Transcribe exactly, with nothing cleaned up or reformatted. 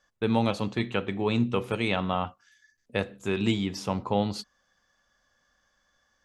Det är många som tycker att det går inte att förena ett liv som konst